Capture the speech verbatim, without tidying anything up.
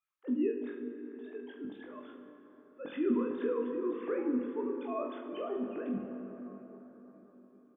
And yet, he said to himself, I feel myself ill-framed for the part which I am playing.